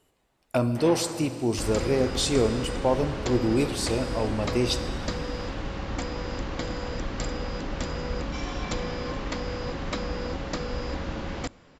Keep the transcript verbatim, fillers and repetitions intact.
Ambdós tipus de reaccions poden produir-se al mateix temps.